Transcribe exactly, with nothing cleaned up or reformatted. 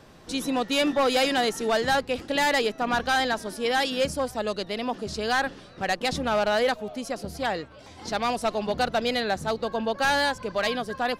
Muchísimo tiempo y hay una desigualdad que es clara y está marcada en la sociedad y eso es a lo que tenemos que llegar para que haya una verdadera justicia social. Llamamos a convocar también en las autoconvocadas que por ahí nos están